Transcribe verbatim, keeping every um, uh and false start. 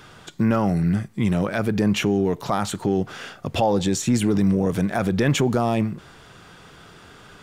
known, you know, evidential or classical apologist. He's really more of an evidential guy.